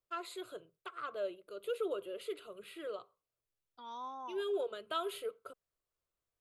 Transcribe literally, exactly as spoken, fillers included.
它是很大的一个，就是我觉得是城市了，因哦，为我们当时可